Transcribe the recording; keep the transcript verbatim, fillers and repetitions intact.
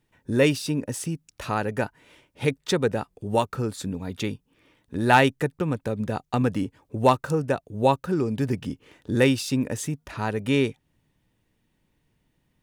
ꯂꯩꯁꯤꯡ ꯑꯁꯤ ꯊꯥꯔꯒ ꯍꯦꯛꯆꯕꯗ ꯋꯥꯈꯜꯁꯨ ꯅꯨꯡꯉꯥꯏꯖꯩ꯫ ꯂꯥꯏ ꯀꯠꯄ ꯃꯇꯝꯗ ꯑꯃꯗꯤ ꯋꯥꯈꯜꯗ ꯋꯥꯈꯜꯂꯣꯟꯗꯨꯗꯒꯤ ꯂꯩꯁꯤꯡ ꯑꯁꯤ ꯊꯥꯔꯒꯦ